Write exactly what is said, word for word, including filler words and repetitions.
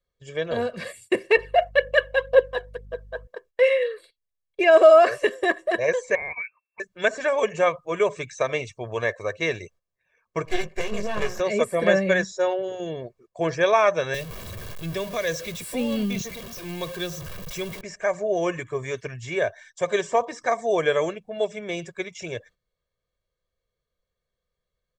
De ver não. Hã. Que horror. É sério. Mas você já olhou já olhou fixamente para o boneco daquele? Porque ele tem Já, expressão, é só que é uma estranho. expressão congelada, né. Então parece que tipo um Sim. bicho que uma criança tinha um que piscava o olho, que eu vi outro dia, só que ele só piscava o olho, era o único movimento que ele tinha.